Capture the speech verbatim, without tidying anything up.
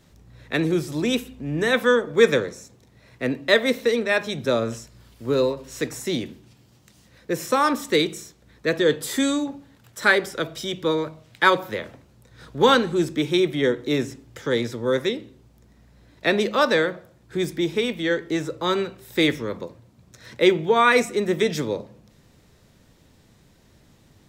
and whose leaf never withers, and everything that he does will succeed. The psalm states that there are two types of people out there. One whose behavior is praiseworthy, and the other whose behavior is unfavorable. A wise individual